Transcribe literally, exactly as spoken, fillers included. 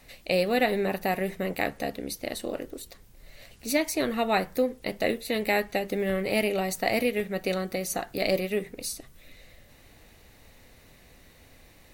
ei voida ymmärtää ryhmän käyttäytymistä ja suoritusta. Lisäksi on havaittu, että yksilön käyttäytyminen on erilaista eri ryhmätilanteissa ja eri ryhmissä.